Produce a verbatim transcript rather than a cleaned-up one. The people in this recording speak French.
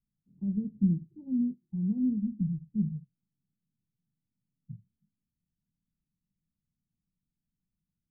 avec une tournée en Amérique du Sud.